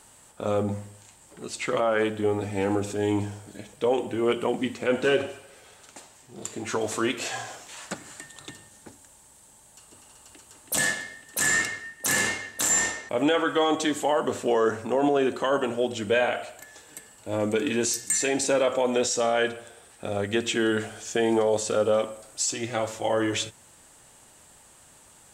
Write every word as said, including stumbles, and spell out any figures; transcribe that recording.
Um, let's try doing the hammer thing. Don't do it. Don't be tempted. I'm a control freak. I've never gone too far before. Normally the carbon holds you back. Um, but you just, same setup on this side. Uh, get your thing all set up. See how far you're...